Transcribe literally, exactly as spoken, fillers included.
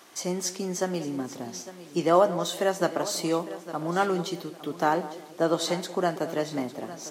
cent quinze mil·límetres i deu atmosferes de pressió amb una longitud total de dos-cents quaranta-tres metres.